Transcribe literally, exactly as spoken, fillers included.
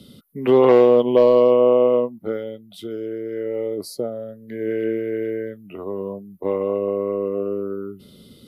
Drum penche sang in drum pai.